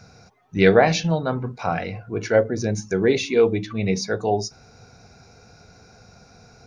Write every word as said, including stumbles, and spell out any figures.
The irrational number pi, which represents the ratio between a circle's